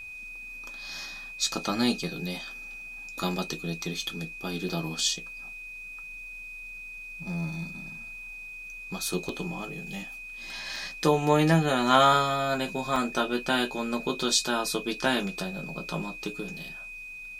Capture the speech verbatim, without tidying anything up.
仕方ないけどね、頑張ってくれてる人もいっぱいいるだろうし、うーんまあそういうこともあるよねと思いながらな、ね、ご飯食べたい、こんなことしたい、遊びたいみたいなのが溜まってくるね。